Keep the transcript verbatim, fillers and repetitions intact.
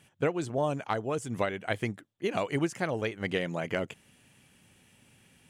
There was one I was invited. I think, you know, it was kind of late in the game. Like, okay.